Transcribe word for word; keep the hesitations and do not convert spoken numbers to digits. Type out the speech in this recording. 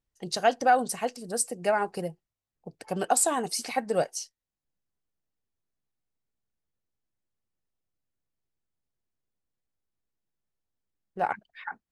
انشغلت بقى وانسحلت في دراسه الجامعه وكده. كنت كان مأثر على نفسيتي لحد دلوقتي. لا، عندك حق.